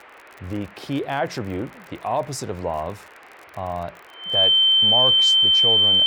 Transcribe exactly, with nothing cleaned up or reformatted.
The key attribute, the opposite of love, uh, that marks the children